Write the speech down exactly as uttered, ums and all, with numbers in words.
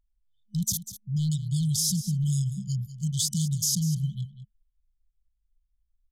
That's not a very simple way of understanding some of it.